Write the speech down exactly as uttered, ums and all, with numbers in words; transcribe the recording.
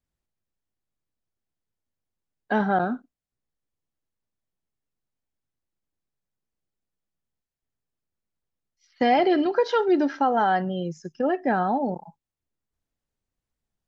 Aham. Sério? Eu nunca tinha ouvido falar nisso. Que legal.